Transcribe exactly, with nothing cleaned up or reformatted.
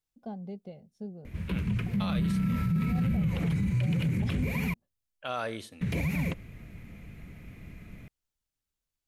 館出てすぐ。ああ、いいですね。ああ、いいですね。